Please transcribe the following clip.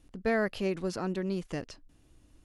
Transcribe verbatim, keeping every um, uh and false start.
The barricade was underneath it.